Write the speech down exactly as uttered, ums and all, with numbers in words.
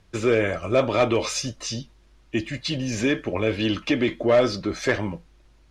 Air Labrador City est utilisé pour la ville québécoise de Fermont.